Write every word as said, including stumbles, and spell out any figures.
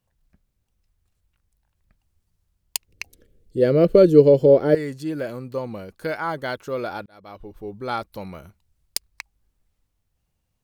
Yameƒedzoxɔxɔ ayi dzi le ŋdɔ me ke agatrɔ le aɖabaƒoƒo blaetɔ̃ me.